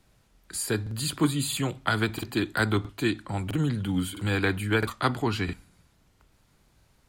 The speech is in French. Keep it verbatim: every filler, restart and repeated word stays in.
Cette disposition avait été adoptée en deux mille douze, mais elle a dû être abrogée.